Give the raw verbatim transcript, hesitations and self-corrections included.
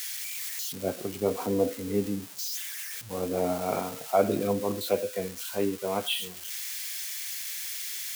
سمعت أشجار محمد هنيدي، ولا عادل إمام برضه ساعتها كان خي، ده معادش